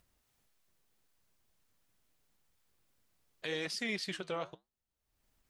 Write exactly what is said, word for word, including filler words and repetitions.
Eh, sí, sí, yo trabajo.